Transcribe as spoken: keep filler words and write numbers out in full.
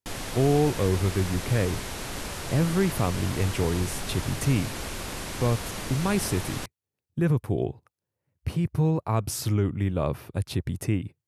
all over the U K. Every family enjoys chippy tea. But in my city, Liverpool, people absolutely love a chippy tea.